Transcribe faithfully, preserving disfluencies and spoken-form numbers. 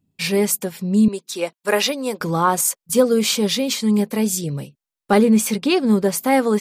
жестов, мимики, выражение глаз, делающее женщину неотразимой. Полина Сергеевна удостаивалась